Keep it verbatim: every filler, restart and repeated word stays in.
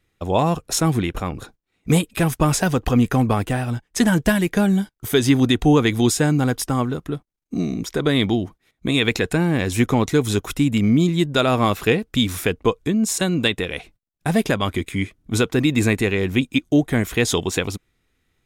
avoir sans vous les prendre. Mais quand vous pensez à votre premier compte bancaire, tu sais, dans le temps à l'école, là, vous faisiez vos dépôts avec vos scènes dans la petite enveloppe. Là. Hum, c'était bien beau. Mais avec le temps, à ce vieux compte-là vous a coûté des milliers de dollars en frais, puis vous ne faites pas une scène d'intérêt. Avec la Banque Q, vous obtenez des intérêts élevés et aucun frais sur vos services.